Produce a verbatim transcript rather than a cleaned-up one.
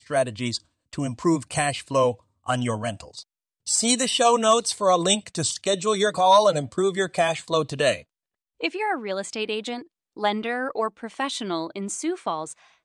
strategies to improve cash flow on your rentals. See the show notes for a link to schedule your call and improve your cash flow today. If you're a real estate agent, lender, or professional in Sioux Falls,